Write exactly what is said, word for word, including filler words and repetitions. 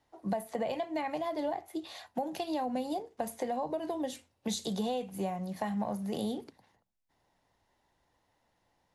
بس بقينا بنعملها دلوقتي ممكن يوميا، بس اللي هو برضو مش مش اجهاد يعني، فاهمة قصدي ايه؟